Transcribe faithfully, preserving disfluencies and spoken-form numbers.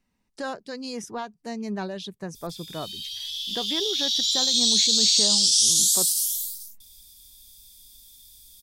To, to nie jest ładne, nie należy w ten sposób robić. Do wielu rzeczy wcale nie musimy się pod